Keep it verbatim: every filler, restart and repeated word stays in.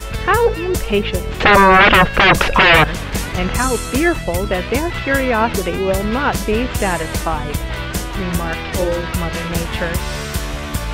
How impatient some little folks are, and how fearful that their curiosity will not be satisfied, remarked Old Mother Nature.